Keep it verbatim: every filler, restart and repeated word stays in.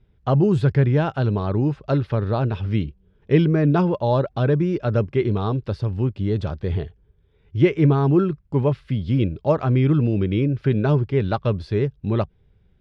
ابو زکریا المعروف الفرّاء نحوی، علم نحو اور عربی ادب کے امام تصور کیے جاتے ہیں۔ یہ امام الکوفیین اور امیر المومنین فی النحو کے لقب سے ملق